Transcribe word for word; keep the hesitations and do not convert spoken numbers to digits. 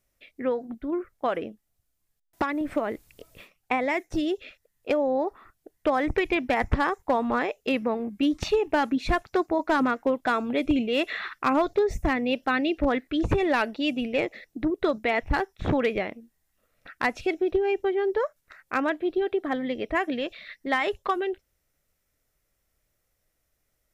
রোগ দূর করে। পানি ফল অ্যালার্জি ও তলপেটের ব্যথা কমায় এবং বিছে বা বিষাক্ত পোকামাকড় কামড়ে দিলে আহত স্থানে পানি ফল পিষে লাগিয়ে দিলে দ্রুত ব্যথা সরে যায়। আজকের ভিডিও এই পর্যন্ত। আমার ভিডিওটি ভালো লেগে থাকলে লাইক কমেন্ট